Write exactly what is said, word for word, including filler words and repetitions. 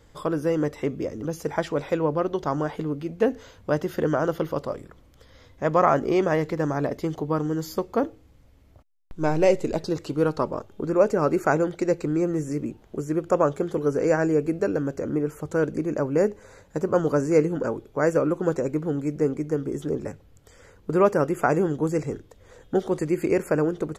خالص زي ما تحب يعني، بس الحشوة الحلوة برضو طعمها حلو جدا وهتفرق معانا في الفطاير. عبارة عن ايه؟ معايا كده معلقتين كبار من السكر، معلقة الاكل الكبيرة طبعا، ودلوقتي هضيف عليهم كده كمية من الزبيب، والزبيب طبعا قيمته الغذائية عالية جدا، لما تعملي الفطاير دي للاولاد هتبقى مغذية ليهم قوي، وعايزة اقول لكم هتعجبهم جدا جدا باذن الله. ودلوقتي هضيف عليهم جوز الهند، ممكن تضيفي قرفة لو انتوا